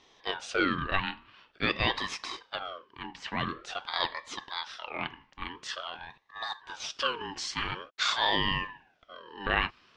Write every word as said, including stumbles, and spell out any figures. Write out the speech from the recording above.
Uh, so, um, I just, um, wanted to be able to be here and, and, um, meet the students, uh, who, uh,